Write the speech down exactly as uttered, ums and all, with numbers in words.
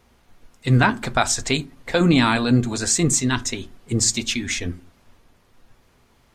In that capacity, Coney Island was a Cincinnati institution.